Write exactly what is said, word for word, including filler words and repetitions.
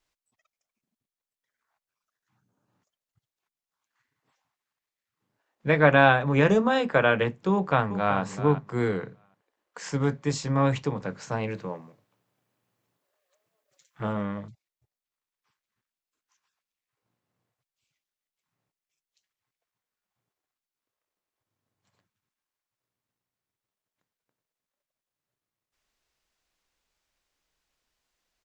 だから、もうやる前から劣等感がすごくくすぶってしまう人もたくさんいると思う。うん。